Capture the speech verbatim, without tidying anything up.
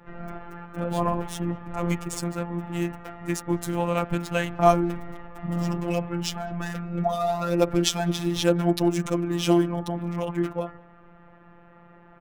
A wiki chcę zawodnie dyskutują o punchline. Bonjour la punchline, mais moi la punchline j'ai jamais entendu comme les gens ils l'entendent aujourd'hui quoi.